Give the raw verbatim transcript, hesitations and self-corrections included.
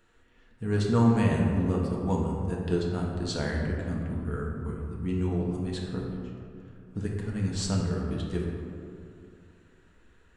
There is no man who loves a woman that does not desire to come to her for the renewal of his courage, for the cutting asunder of his difficulty.